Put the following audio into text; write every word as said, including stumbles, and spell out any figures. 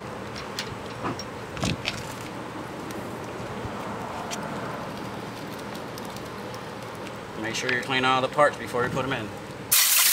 Make sure you clean all the parts before you put them in.